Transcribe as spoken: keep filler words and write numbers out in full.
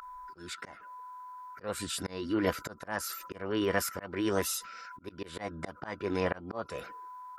Мишка. Крошечная Юля в тот раз впервые расхрабрилась добежать до папиной работы,